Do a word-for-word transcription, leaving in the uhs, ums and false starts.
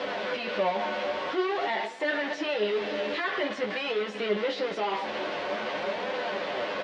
people who at seventeen happened to be as the admissions officer.